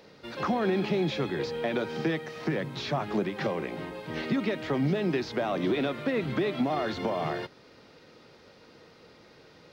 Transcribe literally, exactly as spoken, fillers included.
Corn and cane sugars, and a thick, thick chocolatey coating. You get tremendous value in a big, big Mars bar.